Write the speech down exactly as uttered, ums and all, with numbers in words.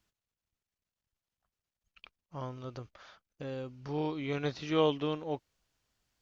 Anladım. Ee, bu yönetici olduğun o